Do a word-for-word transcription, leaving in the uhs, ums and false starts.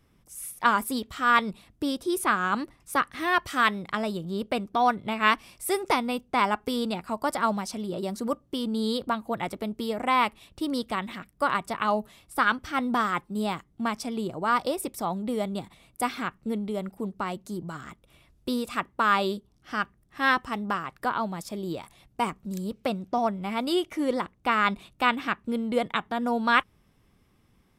อ่า สี่พัน ปีที่สามสัก ห้าพัน อะไรอย่างนี้เป็นต้นนะคะซึ่งแต่ในแต่ละปีเนี่ยเขาก็จะเอามาเฉลี่ยอย่างสมมุติปีนี้บางคนอาจจะเป็นปีแรกที่มีการหักก็อาจจะเอา สามพัน บาทเนี่ยมาเฉลี่ยว่าเอ๊ะสิบสองเดือนเนี่ยจะหักเงินเดือนคุณไปกี่บาทปีถัดไปหัก ห้าพัน บาทก็เอามาเฉลี่ยแบบนี้เป็นต้นนะคะนี่คือหลักการการหักเงินเดือนอัตโนมัติ